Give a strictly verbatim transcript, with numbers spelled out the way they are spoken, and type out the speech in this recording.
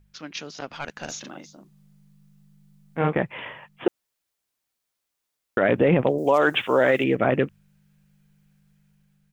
This one shows up how to customize them. Okay. So they have a large variety of items